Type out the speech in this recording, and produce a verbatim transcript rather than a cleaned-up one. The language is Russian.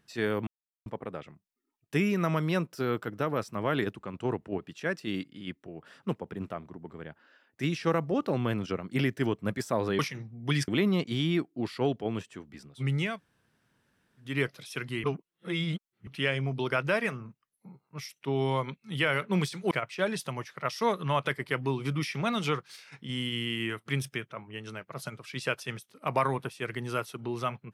э, по продажам. Ты на момент, э, когда вы основали эту контору по печати и по, ну, по принтам, грубо говоря, ты еще работал менеджером или ты вот написал Очень близко. заявление и ушел полностью в бизнес? У меня директор Сергей, был, и я ему благодарен, что я, ну, мы с ним очень общались там очень хорошо, ну, а так как я был ведущий менеджер, и, в принципе, там, я не знаю, процентов шестьдесят-семьдесят оборота всей организации был замкнут